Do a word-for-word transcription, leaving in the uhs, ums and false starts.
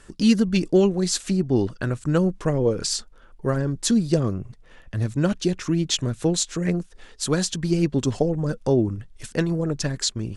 either be always feeble and of no prowess, or I am too young and have not yet reached my full strength so as to be able to hold my own if anyone attacks me.